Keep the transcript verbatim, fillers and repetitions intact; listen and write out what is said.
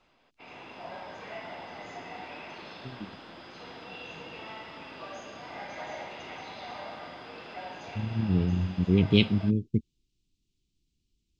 อืมอืมเย็บเย็บ